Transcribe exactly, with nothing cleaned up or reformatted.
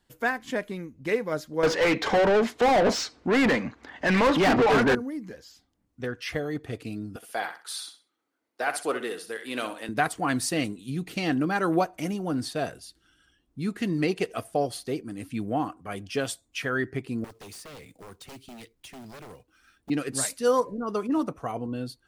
fact-checking gave us was a total false reading. And most yeah, people aren't going to read this. They're cherry-picking the facts. That's what it is. They're, you know, and that's why I'm saying you can, no matter what anyone says, you can make it a false statement if you want by just cherry-picking what they say or taking it too literal. You know, it's right. still, you know, the, you know what the problem is?